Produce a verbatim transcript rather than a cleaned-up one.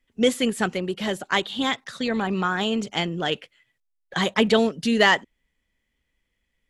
missing something because I can't clear my mind and like, I, I don't do that